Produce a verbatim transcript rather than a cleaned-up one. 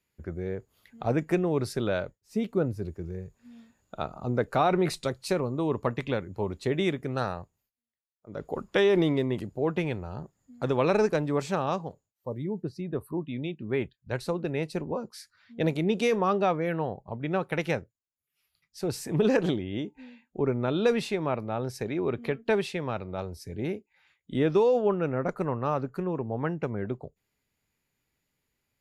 இருக்குது, அதுக்குன்னு ஒரு சில சீக்வன்ஸ் இருக்குது. அந்த கார்மிக் ஸ்ட்ரக்சர் வந்து ஒரு பர்டிகுலர், இப்போ ஒரு செடி இருக்குன்னா அந்த கொட்டையை நீங்கள் இன்றைக்கி போட்டிங்கன்னா அது வளர்கிறதுக்கு அஞ்சு வருஷம் ஆகும். For you to see the fruit you need to wait. That's how the nature works. எனக்கு இன்றைக்கே மாங்காய் வேணும் அப்படின்னா கிடைக்காது. ஸோ சிமிலர்லி ஒரு நல்ல விஷயமா இருந்தாலும் சரி, ஒரு கெட்ட விஷயமா இருந்தாலும் சரி, ஏதோ ஒன்று நடக்கணும்னா அதுக்குன்னு ஒரு மொமெண்டம் எடுக்கும்.